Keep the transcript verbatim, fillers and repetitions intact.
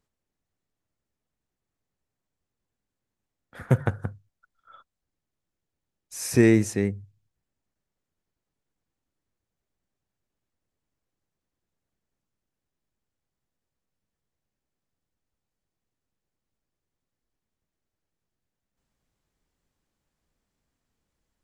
Sei, sei.